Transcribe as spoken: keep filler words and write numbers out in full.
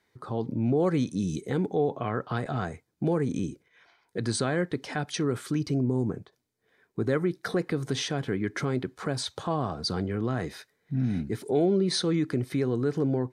called morii, M O R I I, morii, a desire to capture a fleeting moment. With every click of the shutter, you're trying to press pause on your life, mm. if only so you can feel a little more